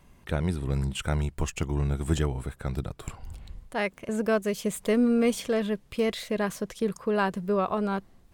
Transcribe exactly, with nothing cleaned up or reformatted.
zwolenniczkami poszczególnych wydziałowych kandydatur. Tak, zgodzę się z tym. Myślę, że pierwszy raz od kilku lat była ona